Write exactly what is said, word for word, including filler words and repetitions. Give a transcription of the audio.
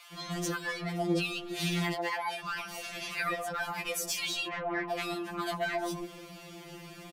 There's a life in the G, and a battery life. Everyone's about like it's two G network, and on the back.